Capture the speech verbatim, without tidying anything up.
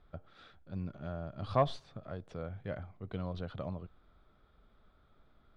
een, uh, een gast uit, uh, ja, we kunnen wel zeggen de andere